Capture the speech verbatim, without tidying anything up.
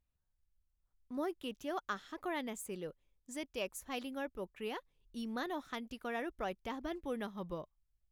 মই কেতিয়াও আশা কৰা নাছিলো যে টেক্স ফাইলিঙৰ প্ৰক্ৰিয়া ইমান অশান্তিকৰ আৰু প্ৰত্যাহ্বানপূৰ্ণ হ'ব।